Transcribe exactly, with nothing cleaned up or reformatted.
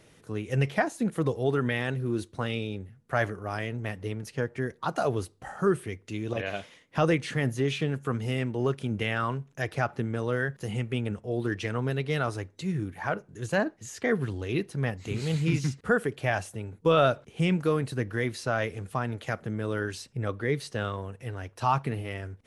And the casting for the older man who was playing Private Ryan, Matt Damon's character, I thought was perfect, dude. Like yeah. how they transitioned from him looking down at Captain Miller to him being an older gentleman again. I was like, dude, how is that? Is this guy related to Matt Damon? He's perfect casting. But him going to the gravesite and finding Captain Miller's, you know, gravestone and like talking to him,